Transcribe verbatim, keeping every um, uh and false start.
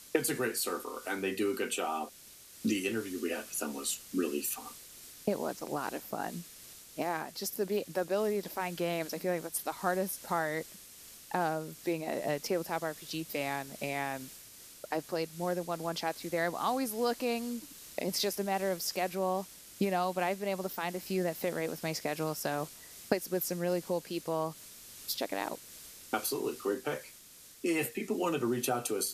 it's a great server, and they do a good job. The interview we had with them was really fun. It was a lot of fun. Yeah, just the be- the ability to find games. I feel like that's the hardest part of being a, a tabletop R P G fan, and I've played more than one one-shot through there. I'm always looking. It's just a matter of schedule, you know, but I've been able to find a few that fit right with my schedule, so played with some really cool people. Let's check it out. Absolutely. Great pick. If people wanted to reach out to us,